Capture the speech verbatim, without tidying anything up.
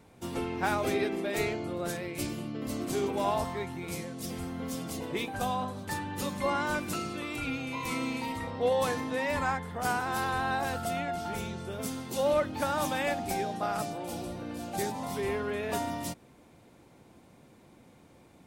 How he had made the lame to walk again. He caused the blind to see. Oh, and then I cried, dear Jesus, Lord, come and heal my broken spirit.